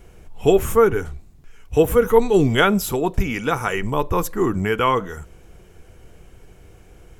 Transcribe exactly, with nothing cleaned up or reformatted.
Hvorfor? Hvorfor kom ungen så tidlig hjem til skolen i dag?